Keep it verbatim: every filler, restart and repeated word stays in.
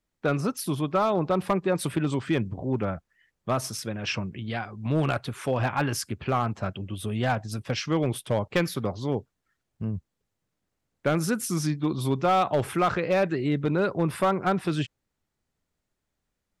dann sitzt du so da und dann fängt er an zu philosophieren. Bruder, was ist, wenn er schon ja Monate vorher alles geplant hat und du so, ja, diese Verschwörungstalk, kennst du doch so. Hm. Dann sitzen sie so da auf flache Erde-Ebene und fangen an für sich